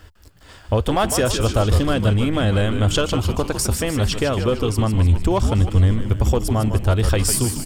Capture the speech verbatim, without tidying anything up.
האוטומציה של התהליכים הידניים האלה מאפשרת למחלקות הכספים להשקיע הרבה יותר זמן בניתוח הנתונים ופחות זמן בתהליך האיסוף